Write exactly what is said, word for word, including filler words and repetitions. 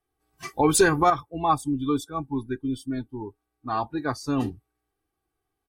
Observar o máximo de dois campos de conhecimento na aplicação